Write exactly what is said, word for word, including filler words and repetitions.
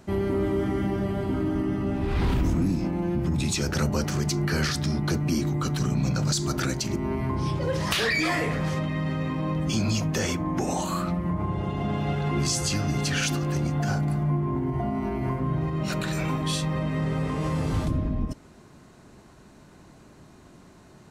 Вы будете отрабатывать каждую копейку, которую мы на вас потратили. И не дай бог, вы сделаете что-то не так. Я клянусь.